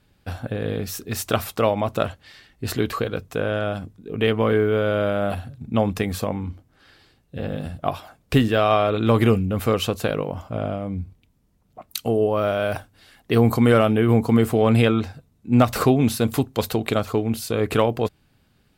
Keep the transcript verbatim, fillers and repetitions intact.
i, i straffdramat där i slutskedet. Eh, och det var ju eh, någonting som eh, ja, Pia la grunden för, så att säga då. Eh, och eh, det hon kommer göra nu, hon kommer ju få en hel nations, en fotbollstokig nations eh, krav på.